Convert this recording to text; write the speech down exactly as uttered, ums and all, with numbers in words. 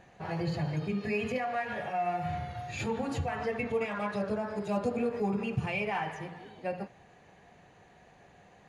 আমাদের সামনে। কিন্তু এই যে আমার সবুজ পাঞ্জাবি পরে আমার যতটা যতগুলো কর্মী ভাইয়েরা আছে, যত